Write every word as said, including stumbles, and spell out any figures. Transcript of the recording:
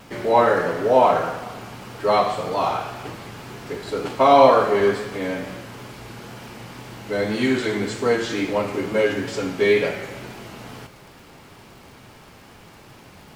require the water drops a lot. Okay, so the power is in then using the spreadsheet once we've measured some data.